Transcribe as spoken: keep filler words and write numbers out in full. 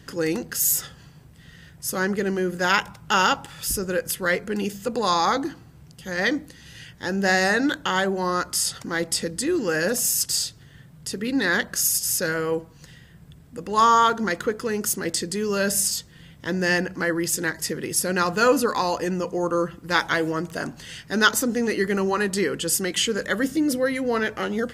links. So I'm going to move that up so that it's right beneath the blog. Okay. And then I want my to-do list to be next. So the blog, my quick links, my to-do list, and then my recent activities. So now those are all in the order that I want them. And that's something that you're going to want to do. Just make sure that everything's where you want it on your